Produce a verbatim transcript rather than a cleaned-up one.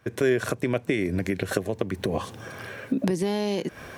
את חתימתי, נגיד, לחברות הביטוח. וזה